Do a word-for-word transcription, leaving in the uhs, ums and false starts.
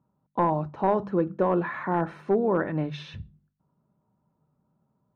Á tá tú ag dul thar fómhair anois